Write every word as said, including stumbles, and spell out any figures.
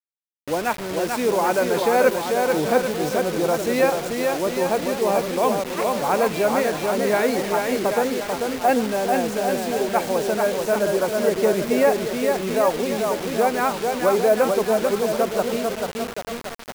ونحن نسير على مشارف تهدد السنة الدراسية وتهدد هذا العمر. على الجميع أن يعي حقيقة أننا سنسير نحو سنة دراسية كارثية إذا غلقت الجامعة وإذا لم تكن الحلول ترتقي